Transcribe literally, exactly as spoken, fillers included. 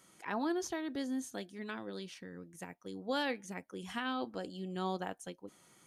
I want to start a business, like you're not really sure exactly what, exactly how, but you know that's like what